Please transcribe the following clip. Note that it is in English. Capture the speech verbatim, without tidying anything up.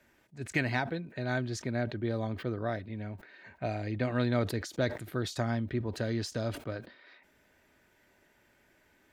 it's going to happen, and I'm just going to have to be along for the ride. You know, uh, you don't really know what to expect the first time people tell you stuff, but